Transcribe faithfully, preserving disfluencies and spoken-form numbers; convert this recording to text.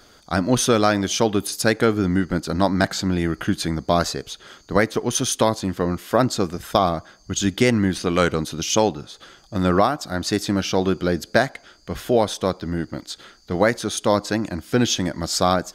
I'm also allowing the shoulder to take over the movement and not maximally recruiting the biceps. The weights are also starting from in front of the thigh, which again moves the load onto the shoulders. On the right, I'm setting my shoulder blades back before I start the movements. The weights are starting and finishing at my sides,